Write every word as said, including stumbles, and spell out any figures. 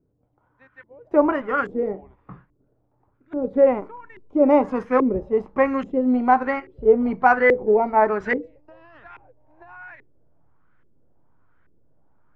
Este hombre yo sé. No sé quién es este hombre. Si es Pengu, si es mi madre, si es mi padre jugando a R seis.